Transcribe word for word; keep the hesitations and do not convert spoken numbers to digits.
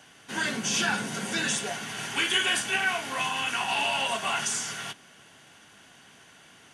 Bring Chef to finish that. We do this now, Ron, all of us.